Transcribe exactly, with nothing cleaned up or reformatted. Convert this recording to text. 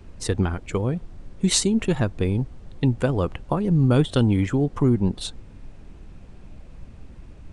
said Mountjoy, who seemed to have been enveloped by a most unusual prudence.